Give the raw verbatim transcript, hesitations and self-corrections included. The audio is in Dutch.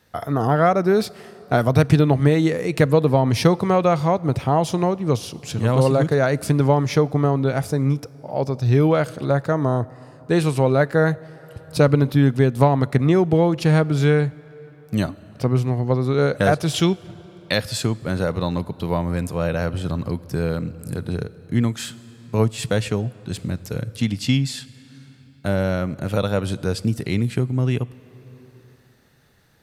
Een aanrader dus. Nou, wat heb je er nog meer? Ik heb wel de warme chocomel daar gehad met hazelnoot. Die was op zich ja, wel lekker. Goed? Ja, ik vind de warme chocomel in de Efteling niet altijd heel erg lekker. Maar deze was wel lekker. Ze hebben natuurlijk weer het warme kaneelbroodje hebben ze. Ja. Wat hebben ze nog? Wat is het? Uh, ja, erwtensoep. Erwtensoep. En ze hebben dan ook op de warme winterweide hebben ze dan ook de, de, de Unox broodje special. Dus met uh, chili cheese. Um, en verder hebben ze, dat is niet de enige chocomel die op